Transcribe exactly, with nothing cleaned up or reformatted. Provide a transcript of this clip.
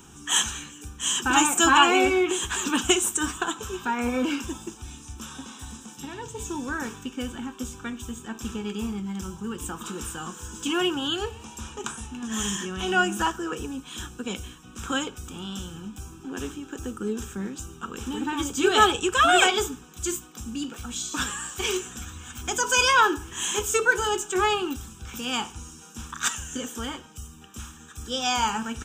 But I still got you. But I still got you. Fired. I don't know if this will work because I have to scrunch this up to get it in and then it'll glue itself to itself. Do you know what I mean? I don't know what I'm doing. I know exactly what you mean. Okay, put... Dang. What if you put the glue first? Oh, wait. No, what if I just do it? You got it. You got it. What if I just... Just be... Oh, shit. It's upside down. It's super glue. It's drying. Yeah. Did it flip? Yeah. Like...